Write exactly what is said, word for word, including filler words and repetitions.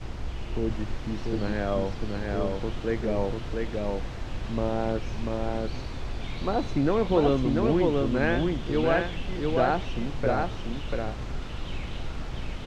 Foi difícil, na real, na real, foi legal, foi legal, mas, mas, mas assim, não enrolando assim, não muito, enrolando né? muito, eu né? acho que eu dá acho sim, pra, sim, pra